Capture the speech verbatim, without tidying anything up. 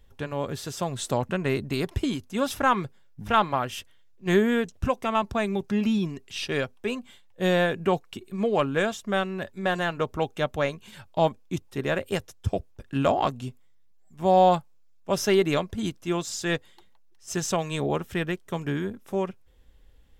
Och säsongstarten, det, det är Piteås fram, frammarsch. Nu plockar man poäng mot Linköping, eh, dock mållöst men, men ändå plocka poäng av ytterligare ett topplag. Vad, vad säger det om Piteås eh, säsong i år, Fredrik, om du får